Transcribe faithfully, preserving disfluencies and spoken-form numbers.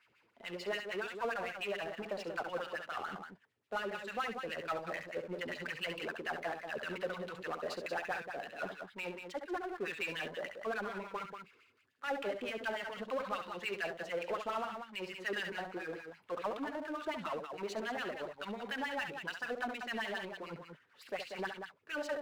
Eli se, että jos kaveri tiedät, että mitä siltä odotetaan, tai jos se vaihtelee kauheasti, että miten esimerkiksi lenkillä pitää käyttäytyä, miten ohitustilanteessa pitää käyttäytyä, niin se kyllä näkyy siinä, että olemaan niin kuin kaikkea tietää, ja kun se turhautuu siitä, että se ei osaa, niin sitten se yleensä näkyy turhautuminen usein haukkumisena ja levottomuutena ja hihnassa vetämisenä ja niin kuin stressinä. Kyllä se